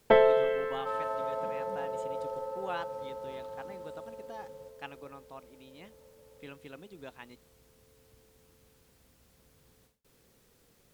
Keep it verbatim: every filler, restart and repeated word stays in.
gitu. Boba Fett juga ternyata di sini cukup kuat gitu ya. Karena yang gue tau kan kita, karena gue nonton ininya, film-filmnya juga hanya